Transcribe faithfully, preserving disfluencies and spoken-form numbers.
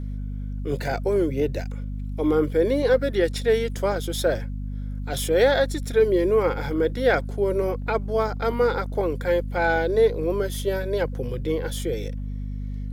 nka onwie da. Ɔmampanin abediakyerɛ yi toa so sɛ asɔeɛ atitire mmienu a Ahmadiyya kuo no aboa ama akɔnkan paa ne nwomasua ne apɔmuden asoɛyɛ.